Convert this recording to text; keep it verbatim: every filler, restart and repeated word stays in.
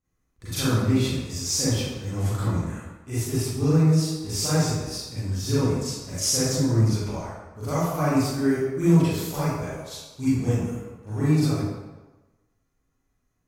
Determination is essential in overcoming them. It's this willingness, decisiveness, and resilience that sets Marines apart. With our fighting spirit, we don't just fight battles, we win them. Marines are the